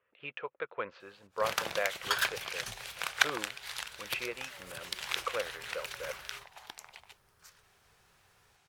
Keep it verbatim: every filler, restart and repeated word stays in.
He took the quinces and brought them back to his sister, who, when she had eaten them, declared herself better.